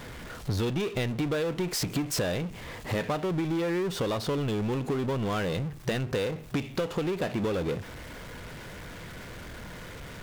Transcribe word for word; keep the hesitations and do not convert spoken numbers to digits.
যদি এন্টিবায়োটিক চিকিৎসাই হেপাটোবিলিয়াৰীৰ চলাচল নিৰ্মূল কৰিব নোৱাৰে তেন্তে পিত্তথলি কাটিব লাগে